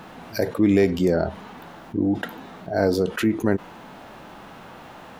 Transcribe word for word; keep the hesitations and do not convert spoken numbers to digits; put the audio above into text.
Aquilegia root as a treatment.